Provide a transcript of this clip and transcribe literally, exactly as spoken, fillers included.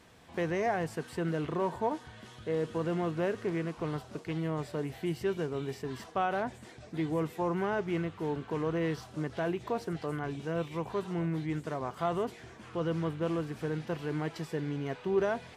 P D, a excepción del rojo. Eh, podemos ver que viene con los pequeños orificios de donde se dispara. De igual forma viene con colores metálicos en tonalidades rojos muy muy bien trabajados. Podemos ver los diferentes remaches en miniatura